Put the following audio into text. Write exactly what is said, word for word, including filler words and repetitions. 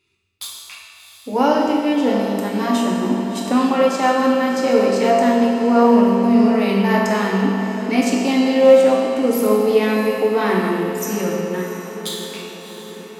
World Vision International kitongole kya bannakyewa ekyatandikibwawo mu lukumi mu lwenda ataano n'ekigendererwa ky'okutuusa obuyambi ku baana mu nsi yonna.